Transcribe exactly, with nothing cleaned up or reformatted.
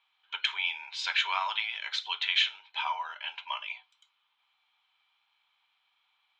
between sexuality, exploitation, power, and money.